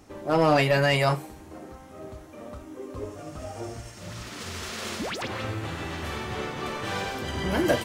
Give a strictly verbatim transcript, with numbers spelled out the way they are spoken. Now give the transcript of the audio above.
ママはいらないよ。なんだっけ